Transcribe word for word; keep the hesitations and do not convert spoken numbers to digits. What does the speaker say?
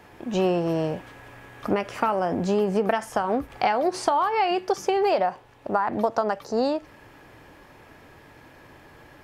de... como é que fala? De vibração. É um só e aí tu se vira. Vai botando aqui.